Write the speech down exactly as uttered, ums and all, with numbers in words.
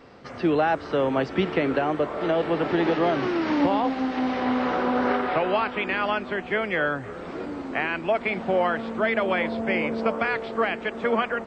Two laps, so my speed came down, but, you know, it was a pretty good run. Paul? So watching Al Unser Junior and looking for straightaway speeds, the backstretch at two hundred